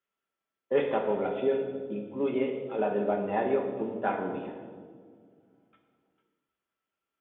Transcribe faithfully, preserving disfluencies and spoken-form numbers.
Esta población incluye a la del balneario Punta Rubia.